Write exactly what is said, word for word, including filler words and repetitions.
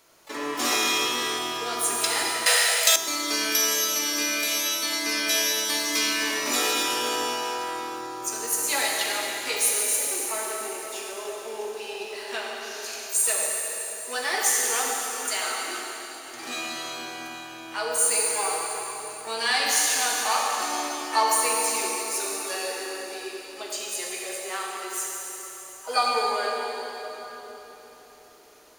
When I strum down, I will say one. When I strum up, I'll say two. So that it will be much easier because down is a longer word.